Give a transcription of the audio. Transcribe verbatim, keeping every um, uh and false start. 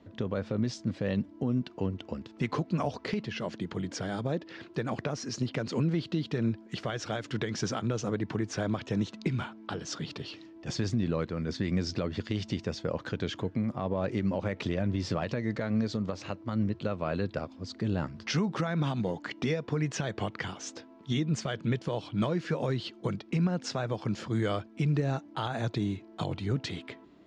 bei vermissten Fällen und, und, und. Wir gucken auch kritisch auf die Polizeiarbeit, denn auch das ist nicht ganz unwichtig, denn ich weiß, Ralf, du denkst es anders, aber die Polizei macht ja nicht immer alles richtig. Das wissen die Leute und deswegen ist es, glaube ich, richtig, dass wir auch kritisch gucken, aber eben auch erklären, wie es weitergegangen ist und was hat man mittlerweile daraus gelernt. True Crime Hamburg, der Polizeipodcast. Jeden zweiten Mittwoch neu für euch und immer zwei Wochen früher in der A R D Audiothek.